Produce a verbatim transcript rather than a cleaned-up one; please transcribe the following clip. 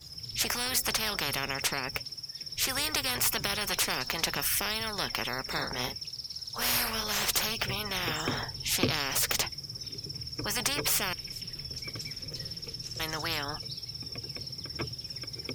She closed the tailgate on her truck. She leaned against the bed of the truck and took a final look at her apartment. "Where will life take me now?" she asked. With a deep sigh, behind the wheel,